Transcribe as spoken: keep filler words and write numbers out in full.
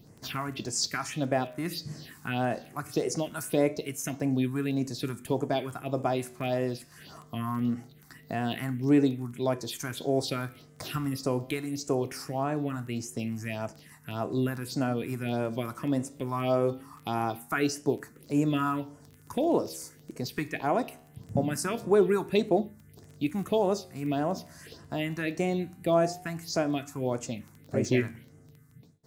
encourage a discussion about this. Uh, like I said, it's not an effect. It's something we really need to sort of talk about with other bass players. Um, uh, and really would like to stress also, come in store, get in store, try one of these things out. Uh, let us know either by the comments below, uh, Facebook, email, call us. You can speak to Alec or myself. We're real people. You can call us, email us. And again, guys, thanks so much for watching. Appreciate it.